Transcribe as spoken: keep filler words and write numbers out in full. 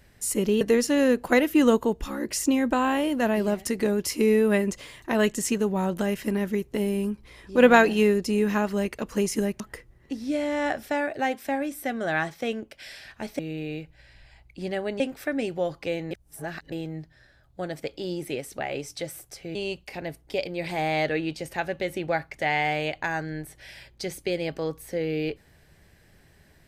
city. There's a quite a few local parks nearby that I yeah. love to go to, and I like to see the wildlife and everything. Yeah. What about you? Do you have like a place you like to walk? Yeah, very like very similar. I think I think you know, when you think for me walking has been one of the easiest ways just to kind of get in your head, or you just have a busy work day and just being able to